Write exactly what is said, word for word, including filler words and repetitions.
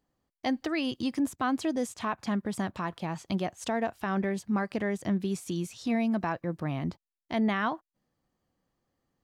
And three, you can sponsor this Top ten percent podcast and get startup founders, marketers, and V Cs hearing about your brand. And now,